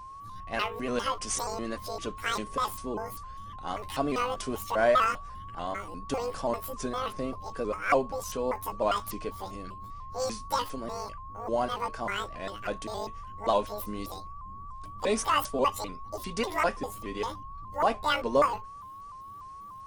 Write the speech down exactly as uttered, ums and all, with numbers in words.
and I really hope to see you in the future playing festivals, um, coming out to Australia, um, doing concerts and everything, because I will be sure to buy a ticket for him. He's definitely one of a kind, and I do love his music. Thanks guys for watching. If you did like this video, like down below.